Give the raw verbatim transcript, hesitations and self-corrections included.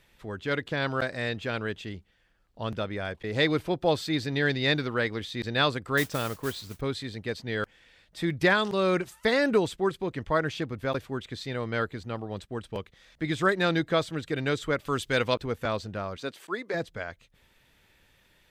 For Joe DeCamara and John Ritchie on W I P. Hey, with football season nearing the end of the regular season, now's a great time, of course, as the postseason gets near, to download FanDuel Sportsbook in partnership with Valley Forge Casino, America's number one sportsbook. Because right now, new customers get a no-sweat first bet of up to one thousand dollars. That's free bets back